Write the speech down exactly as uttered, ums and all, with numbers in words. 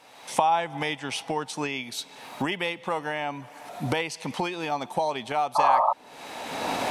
Five major sports leagues, rebate program based completely on the Quality Jobs Act.